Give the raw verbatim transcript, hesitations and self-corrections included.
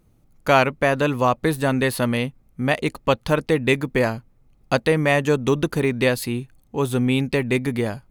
ਘਰ ਪੈਦਲ ਵਾਪਸ ਜਾਂਦੇ ਸਮੇਂ ਮੈਂ ਇੱਕ ਪੱਥਰ 'ਤੇ ਡਿੱਗ ਪਿਆ ਅਤੇ ਮੈਂ ਜੋ ਦੁੱਧ ਖ਼ਰੀਦਿਆ ਸੀ ਉਹ ਜ਼ਮੀਨ 'ਤੇ ਡਿੱਗ ਗਿਆ।